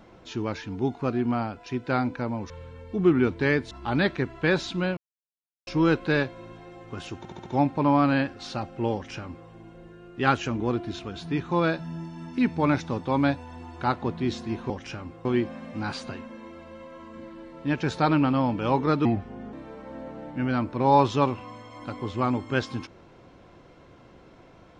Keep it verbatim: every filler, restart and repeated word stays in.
či u vašim bukvarima, čitankama, u biblioteci, a neke pesme čujete koje su komponovane sa pločama. Ja ću vam govoriti svoje stihove i ponešto o tome kako ti stihovi nastaju. Inače, stanem na Novom Beogradu, imam jedan prozor, takozvanu pesničku